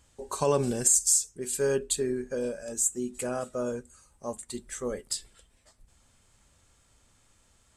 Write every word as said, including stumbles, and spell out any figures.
Columnists referred to her as the Garbo of Detroit.